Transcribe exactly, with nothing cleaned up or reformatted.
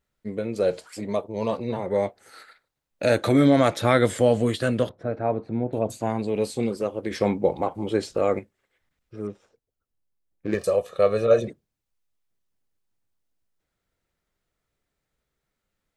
bin seit sieben, acht Monaten, aber äh, kommen immer mal Tage vor, wo ich dann doch Zeit habe zum Motorradfahren. So, das ist so eine Sache, die schon Bock macht, muss ich sagen. Das ist jetzt Aufgabe. Weiß ich,